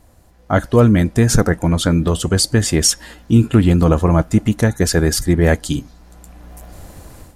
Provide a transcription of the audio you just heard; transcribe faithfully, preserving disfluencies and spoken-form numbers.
Actualmente se reconocen dos subespecies, incluyendo la forma típica que se describe aquí.